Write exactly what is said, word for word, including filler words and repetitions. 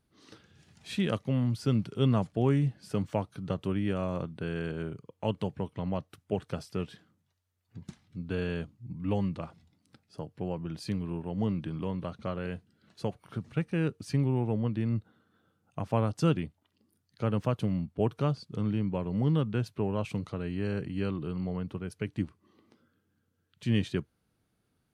Și acum sunt înapoi să-mi fac datoria de autoproclamat podcaster de Londra. Sau probabil singurul român din Londra care, sau cred că singurul român din afara țării, care îmi face un podcast în limba română despre orașul în care e el în momentul respectiv. Cine știe,